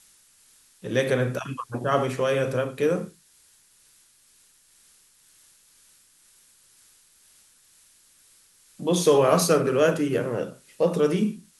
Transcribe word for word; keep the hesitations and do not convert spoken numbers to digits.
اللي هي كانت ألحن شعبي شوية تراب كده. بص هو أصلا دلوقتي يعني الفترة دي